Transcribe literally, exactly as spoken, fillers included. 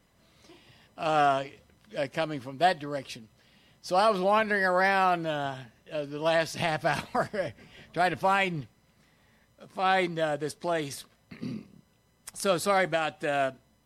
uh, uh, coming from that direction. So I was wandering around uh, uh, the last half hour trying to find find uh, this place. So sorry about uh,